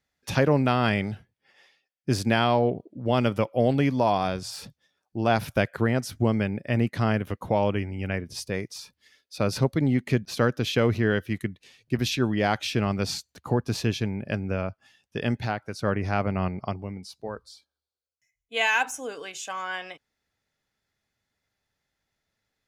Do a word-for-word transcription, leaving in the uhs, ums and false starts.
Title nine is now one of the only laws left that grants women any kind of equality in the United States. So I was hoping you could start the show here, if you could give us your reaction on this court decision and the, the impact that's already having on, on women's sports. Yeah, absolutely, Sean.